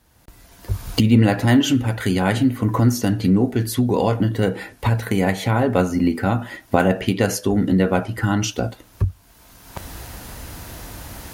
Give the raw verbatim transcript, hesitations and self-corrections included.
Die dem lateinischen Patriarchen von Konstantinopel zugeordnete Patriarchalbasilika war der Petersdom in der Vatikanstadt.